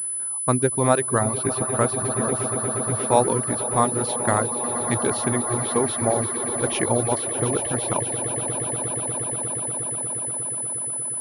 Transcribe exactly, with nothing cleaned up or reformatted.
On diplomatic grounds, he suppressed his grief and followed his ponderous guide into a sitting room so small that she almost filled it herself.